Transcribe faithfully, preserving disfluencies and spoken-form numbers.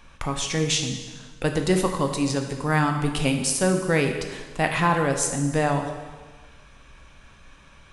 prostration, but the difficulties of the ground became so great that Hatteras and Bel